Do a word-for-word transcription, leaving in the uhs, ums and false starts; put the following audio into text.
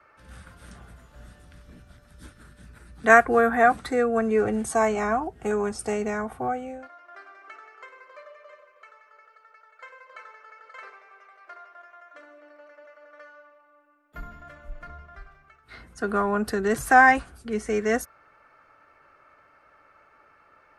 That will help too when you're inside out. It will stay down for you. So go on to this side. You see this?